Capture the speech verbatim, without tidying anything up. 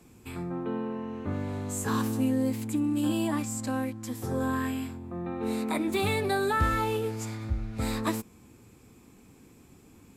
Softly lifting me, I start to fly, and in the light